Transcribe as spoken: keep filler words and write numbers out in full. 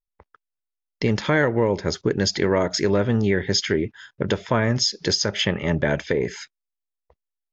The entire world has witnessed Iraq's eleven-year history of defiance, deception and bad faith.